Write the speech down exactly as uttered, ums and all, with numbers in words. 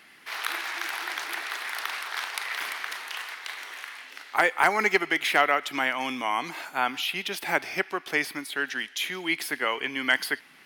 I, I want to give a big shout out to my own mom. Um, she just had hip replacement surgery two weeks ago in New Mexico.